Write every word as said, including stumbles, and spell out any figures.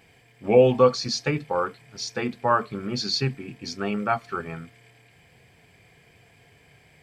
Wall-Doxey State Park, a state park in Mississippi, is named after him.